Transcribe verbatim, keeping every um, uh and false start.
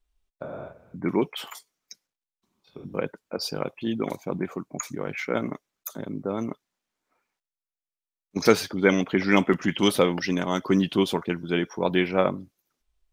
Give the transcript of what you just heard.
euh, de l'autre. Ça devrait être assez rapide. On va faire default configuration. I am done. Donc ça, c'est ce que vous avez montré Jules un peu plus tôt. Ça va vous générer un cognito sur lequel vous allez pouvoir déjà